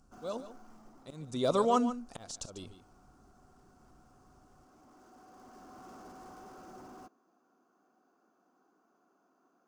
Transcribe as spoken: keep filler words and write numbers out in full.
Well, and the other one? Asked Tubby.